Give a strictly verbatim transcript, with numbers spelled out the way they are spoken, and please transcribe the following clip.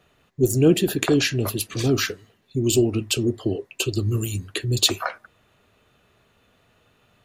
With notification of his promotion, he was ordered to report to the Marine Committee.